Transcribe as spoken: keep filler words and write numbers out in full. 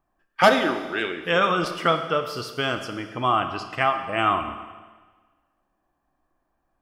How do you really feel? It was trumped up suspense. I mean, come on, just count down.